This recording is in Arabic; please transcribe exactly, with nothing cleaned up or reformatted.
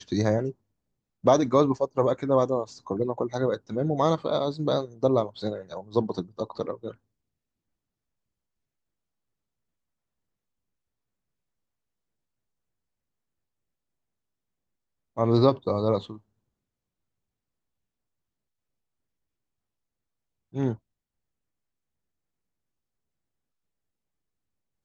نشتريها يعني. بعد الجواز بفترة بقى كده، بعد ما استقرينا كل حاجة بقت تمام ومعانا، فعايزين بقى ندلع نفسنا يعني، أو نظبط البيت أكتر أو كده. اه بالظبط، اه ده الأصول. امم.